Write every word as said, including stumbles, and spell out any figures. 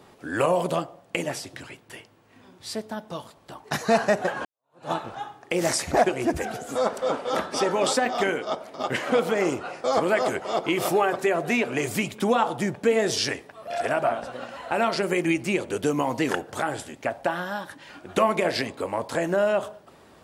L'ordre et la sécurité. C'est important. Et la sécurité. C'est pour ça que je vais... C'est pour ça qu'il faut interdire les victoires du P S G. C'est la base. Alors je vais lui dire de demander au prince du Qatar d'engager comme entraîneur